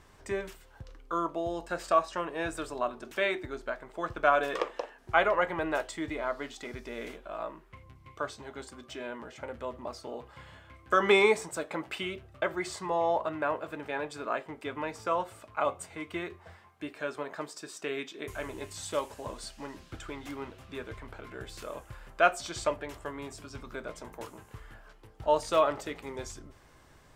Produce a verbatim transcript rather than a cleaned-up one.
active herbal testosterone is. There's a lot of debate that goes back and forth about it. I don't recommend that to the average day-to-day um, person who goes to the gym or is trying to build muscle. For me, since I compete, every small amount of an advantage that I can give myself, I'll take it, because when it comes to stage, it, I mean, it's so close when between you and the other competitors. So that's just something for me specifically that's important. Also, I'm taking this